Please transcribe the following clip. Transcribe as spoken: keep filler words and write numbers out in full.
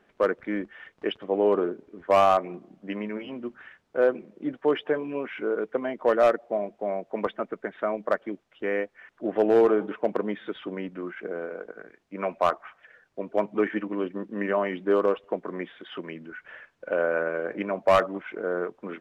para que este valor vá diminuindo. Uh, e depois temos uh, também que olhar com, com, com bastante atenção para aquilo que é o valor dos compromissos assumidos uh, e não pagos. um vírgula dois milhões de euros de compromissos assumidos uh, e não pagos, uh, que nos